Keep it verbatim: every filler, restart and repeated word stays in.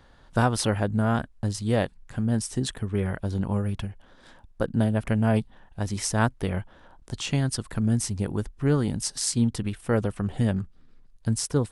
Vavasor had not as yet commenced his career as an orator, but night after night, as he sat there, the chance of commencing it with brilliance seemed to be further from him, and still